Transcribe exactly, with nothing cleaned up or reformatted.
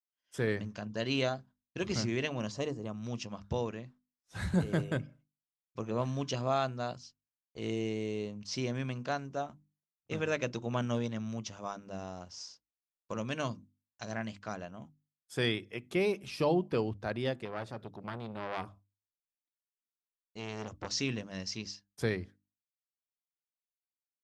Me Sí. encantaría. Creo que si viviera en Buenos Aires sería mucho más pobre, eh, porque van muchas bandas. Eh, sí, a mí me encanta. Es verdad que a Tucumán no vienen muchas bandas, por lo menos a gran escala, ¿no? Sí, eh, ¿qué show te gustaría que vaya a Tucumán y no va? Eh, de los posibles, me decís. Sí.